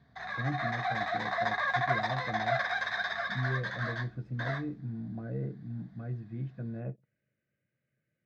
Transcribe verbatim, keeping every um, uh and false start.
fonte, né, cara, que é super alta, né, e é uma das músicas assim mais, mais, mais vista, né,